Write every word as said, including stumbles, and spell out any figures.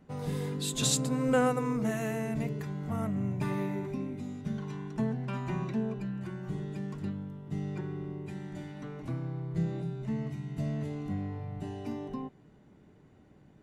It's just another manic Monday.